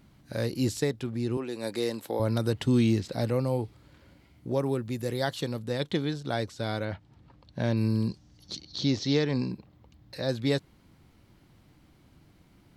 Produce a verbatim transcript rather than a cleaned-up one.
uh, is said to be ruling again for another two years. I don't know what will be the reaction of the activists like Sarah. And she's here in S B S.